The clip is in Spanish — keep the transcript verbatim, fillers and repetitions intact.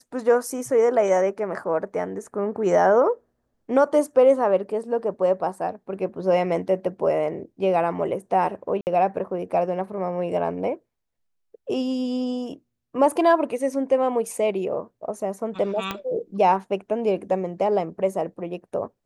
pues yo sí soy de la idea de que mejor te andes con cuidado. No te esperes a ver qué es lo que puede pasar, porque pues obviamente te pueden llegar a molestar o llegar a perjudicar de una forma muy grande. Y más que nada porque ese es un tema muy serio, o sea, son temas que Ujú. ya afectan directamente a la empresa, al proyecto.